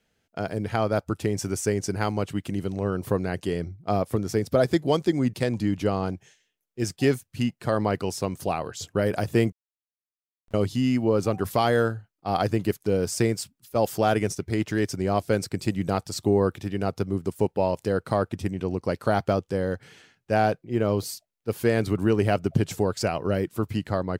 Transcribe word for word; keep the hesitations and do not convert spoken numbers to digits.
uh, and how that pertains to the Saints and how much we can even learn from that game uh, from the Saints. But I think one thing we can do, John, is give Pete Carmichael some flowers, right? I think you know, he was under fire. Uh, I think if the Saints fell flat against the Patriots and the offense continued not to score, continued not to move the football, if Derek Carr continued to look like crap out there, that, you know, the fans would really have the pitchforks out, right, for Pete Carmichael